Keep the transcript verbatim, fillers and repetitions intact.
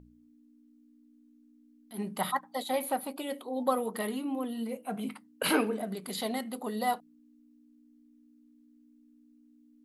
انت حتى شايفة فكرة اوبر وكريم والابليك والابليكيشنات دي كلها